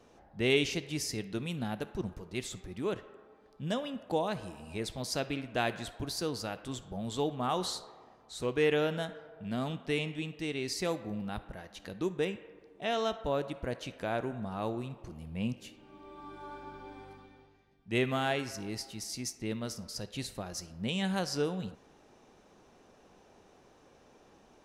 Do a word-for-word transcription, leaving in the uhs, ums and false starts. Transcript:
deixa de ser dominada por um poder superior, não incorre em responsabilidades por seus atos bons ou maus, soberana, não tendo interesse algum na prática do bem, ela pode praticar o mal impunemente. Demais, estes sistemas não satisfazem nem a razão